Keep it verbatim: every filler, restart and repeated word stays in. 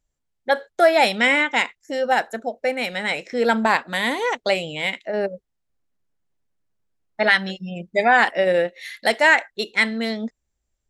แล้วตัวใหญ่มากอ่ะคือแบบจะพกไปไหนมาไหนคือลำบากมากอะไรอย่างเงี้ยเออ เวลามีใช่ป่ะเออแล้วก็อีกอันนึง